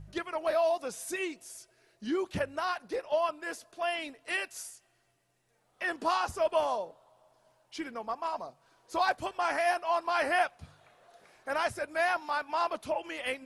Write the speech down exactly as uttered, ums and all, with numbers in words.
giving away all the seats. You cannot get on this plane. It's impossible. She didn't know my mama. So I put my hand on my hip. And I said, ma'am, my mama told me ain't